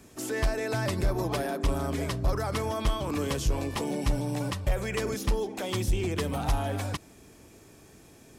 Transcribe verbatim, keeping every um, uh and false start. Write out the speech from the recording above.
Say I like get by a grammy. Or I me one man no your shonko. Every day we smoke, can you see it in my eyes?